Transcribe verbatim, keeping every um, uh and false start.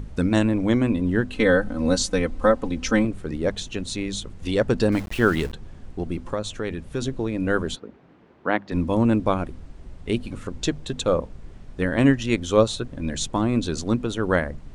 The men and women in your care, unless they have properly trained for the exigencies of the epidemic period, will be prostrated physically and nervously, racked in bone and body, aching from tip to toe, their energy exhausted and their spines as limp as a rag.